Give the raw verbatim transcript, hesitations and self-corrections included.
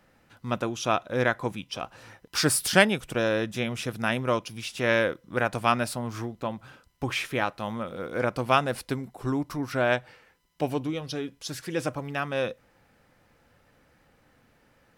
Mateusza Rakowicza. Przestrzenie, które dzieją się w Naimro, oczywiście ratowane są żółtą poświatą, ratowane w tym kluczu, że powodują, że przez chwilę zapominamy